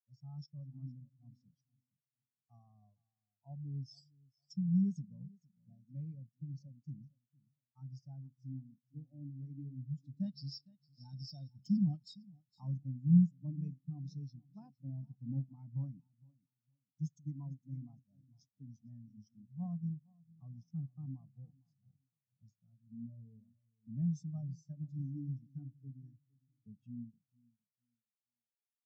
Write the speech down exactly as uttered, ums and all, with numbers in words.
as High started Monday Conversation. Uh, almost two years ago, like May of twenty seventeen, I decided to go on the radio in Houston, Texas, and I decided for two months I was going to use Monday Conversation platform to promote my brand, just to get my name out there. I was finished managing Steve Harvey. I was just trying to find my voice. I didn't know, you manage somebody seventeen years, you kind of figure that you